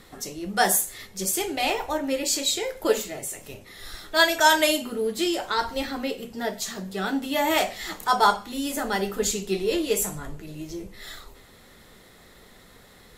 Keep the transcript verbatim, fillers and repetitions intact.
चाहिए बस, जिससे मैं और मेरे शिष्य खुश रह सके। उन्होंने कहा नहीं गुरुजी, आपने हमें इतना अच्छा ज्ञान दिया है, अब आप प्लीज हमारी खुशी के लिए ये सामान भी लीजिए।